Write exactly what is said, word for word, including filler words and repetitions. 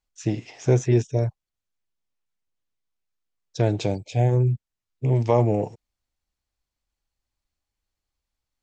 Sí, esa sí está. Chan, chan, chan. Vamos.